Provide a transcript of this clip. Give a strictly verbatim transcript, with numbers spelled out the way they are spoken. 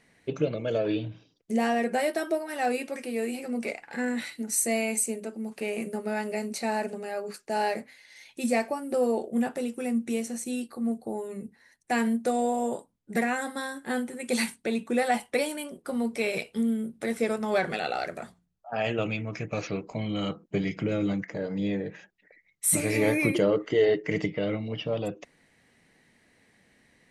Película no me la vi. La verdad yo tampoco me la vi porque yo dije como que, ah, no sé, siento como que no me va a enganchar, no me va a gustar. Y ya cuando una película empieza así como con tanto drama antes de que la película la estrenen, como que mm, prefiero no vérmela, la verdad. Ah, es lo mismo que pasó con la película de Blancanieves. No sé si has Sí, escuchado que criticaron mucho a la